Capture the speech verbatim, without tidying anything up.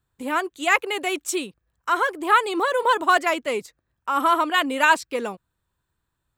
ध्यान किएक नहि दैत छी? अहाँक ध्यान इम्हर उम्हर भऽ जाइत अछि। अहाँ हमरा निराश कयलहुँ।